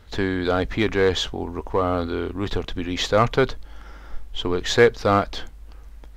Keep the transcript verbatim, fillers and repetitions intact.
to the I P address will require the router to be restarted, so we accept that.